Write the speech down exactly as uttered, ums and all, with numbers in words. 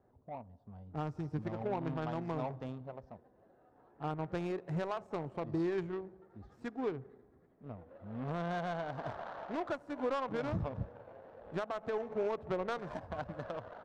Homens, mas... Ah, sim, você não, fica com homens, mas, mas não manda. Não tem relação. Ah, não tem relação, só isso. Beijo. Isso. Segura? Não. Nunca se segurou no peru? Não. Já bateu um com o outro, pelo menos? Não.